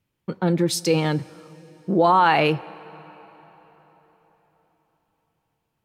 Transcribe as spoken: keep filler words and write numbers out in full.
understand why